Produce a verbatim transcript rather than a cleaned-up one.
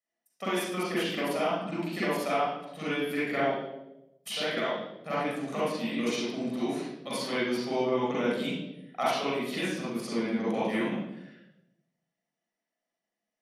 To jest, to jest pierwszy kierowca. Drugi kierowca, który wygrał, przegrał prawie dwukrotnie ilość punktów od swojego zespołowego kolegi, aczkolwiek jest zdobywcą jednego podium.